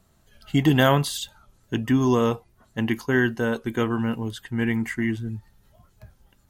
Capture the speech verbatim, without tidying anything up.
He denounced Abdullah and declared that the government was committing treason.